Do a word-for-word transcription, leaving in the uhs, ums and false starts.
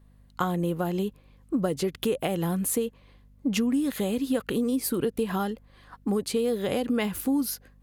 آنے والے بجٹ کے اعلان سے جڑی غیر یقینی صورتحال مجھے غیر محفوظ